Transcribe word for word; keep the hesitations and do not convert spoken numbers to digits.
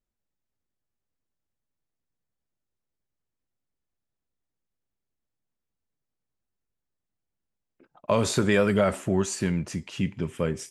Oh, so the other guy forced him to keep the fights.